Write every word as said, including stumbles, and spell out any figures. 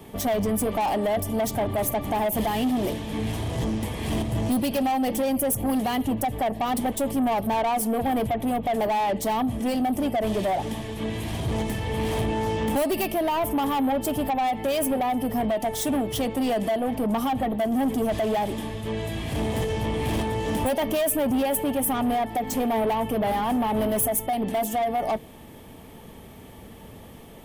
सुरक्षा एजेंसियों का अलर्ट, लश्कर कर सकता है फिदायीन हमले। यूपी के मऊ में ट्रेन से स्कूल वैन की टक्कर, पांच बच्चों की मौत, नाराज लोगों ने पटरियों पर लगाया जाम, रेल मंत्री करेंगे दौरा। मोदी के खिलाफ महामोर्चे की कवायद तेज, मुलायम की घर बैठक शुरू, क्षेत्रीय दलों के महागठबंधन की है तैयारी। रोहतक केस में डीएसपी के सामने अब तक छह महिलाओं के बयान, मामले में सस्पेंड बस ड्राइवर और